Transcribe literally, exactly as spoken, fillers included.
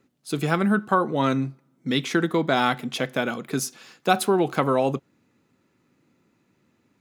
So if you haven't heard part one, make sure to go back and check that out, because that's where we'll cover all the